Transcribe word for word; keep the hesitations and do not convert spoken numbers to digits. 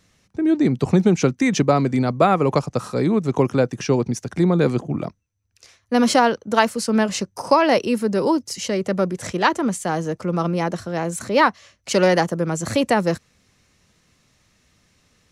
אתם יודעים, תוכנית ממשלתית שבה המדינה באה ולוקחת אחריות, וכל כלי התקשורת מסתכלים עליה וכולם. למשל, דרייפוס אומר שכל האי-ודאות שהיית בה בתחילת המסע הזה, כלומר מיד אחרי הזכייה, כשלא ידעת במה זכית, ו...